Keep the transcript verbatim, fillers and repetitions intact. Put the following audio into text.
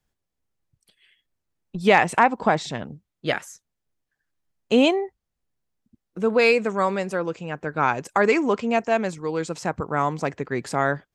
Yes, I have a question. Yes. In the way the Romans are looking at their gods, are they looking at them as rulers of separate realms like the Greeks are?